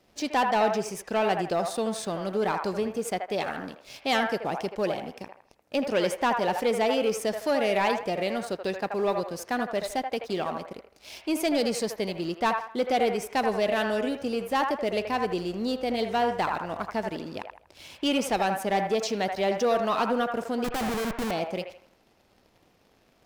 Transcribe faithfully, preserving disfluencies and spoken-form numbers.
Città da oggi si scrolla di dosso un sonno durato ventisette anni e anche qualche polemica. Entro l'estate la Fresa Iris forerà il terreno sotto il capoluogo toscano per sette chilometri. In segno di sostenibilità, le terre di scavo verranno riutilizzate per le cave di lignite nel Val d'Arno, a Cavriglia. Iris avanzerà dieci metri al giorno ad una profondità di venti metri